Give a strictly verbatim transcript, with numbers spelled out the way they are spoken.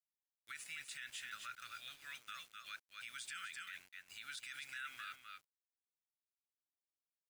with the intention to let the whole world know what, what he was doing, and, and he was giving them a,